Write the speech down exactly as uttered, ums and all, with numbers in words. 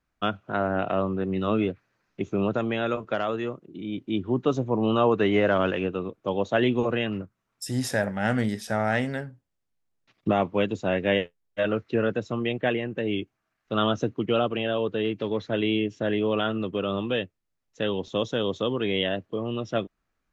a, a donde mi novia. Y fuimos también a los Caraudios y, y justo se formó una botellera, ¿vale? Que to- tocó salir corriendo. Sí, sí, hermano, y esa vaina. Va, pues tú sabes que allá los chorretes son bien calientes y nada más se escuchó la primera botella y tocó salir, salir volando, pero no, hombre, se gozó, se gozó porque ya después uno se